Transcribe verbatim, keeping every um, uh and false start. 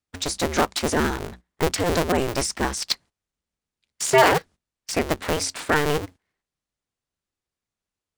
Rochester dropped his arm and turned away in disgust. "Sir," said the priest, frowning.